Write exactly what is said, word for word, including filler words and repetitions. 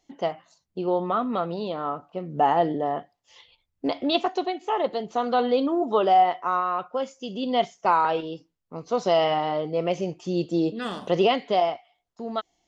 Te dico: "Mamma mia, che belle". Ne mi hai fatto pensare, pensando alle nuvole, a questi Dinner Sky. Non so se ne hai mai sentiti. No. Praticamente tu